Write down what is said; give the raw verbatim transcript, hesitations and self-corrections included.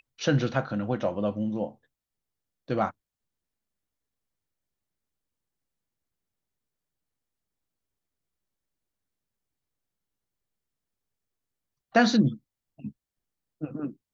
甚至他可能会找不到工作，对吧？但是你，嗯嗯